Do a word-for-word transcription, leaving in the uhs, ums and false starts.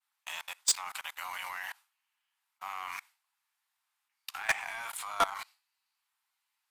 and it's not going to go anywhere. Um, I have uh,